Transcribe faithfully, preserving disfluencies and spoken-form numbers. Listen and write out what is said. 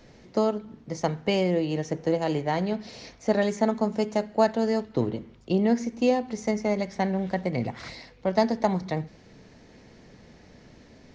sector de San Pedro y en los sectores aledaños se realizaron con fecha cuatro de octubre y no existía presencia de Alexandrum catenara. Por lo tanto, estamos tranquilos.